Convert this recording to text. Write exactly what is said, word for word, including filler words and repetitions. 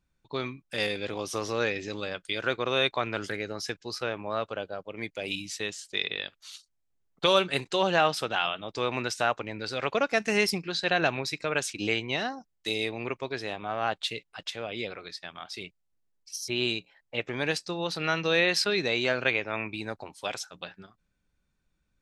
poco eh, vergonzoso de decirlo ya, pero yo recuerdo de cuando el reggaetón se puso de moda por acá, por mi país, este, todo, el- en todos lados sonaba, ¿no? Todo el mundo estaba poniendo eso. Recuerdo que antes de eso incluso era la música brasileña de un grupo que se llamaba H, H Bahía, creo que se llamaba, sí. Sí, eh, primero estuvo sonando eso y de ahí el reggaetón vino con fuerza, pues, ¿no?